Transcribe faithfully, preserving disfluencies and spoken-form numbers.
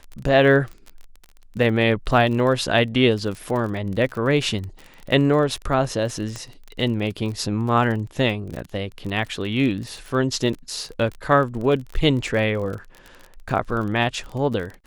better. They may apply Norse ideas of form and decoration, and Norse processes in making some modern thing that they can actually use. For instance, a carved wood pin tray or copper match holder.